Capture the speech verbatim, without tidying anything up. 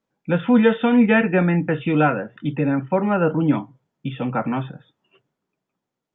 Les fulles són llargament peciolades i tenen forma de ronyó, i són carnoses.